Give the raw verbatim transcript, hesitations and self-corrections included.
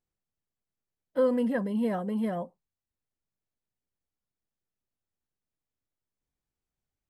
Ừ, mình hiểu, mình hiểu, mình hiểu.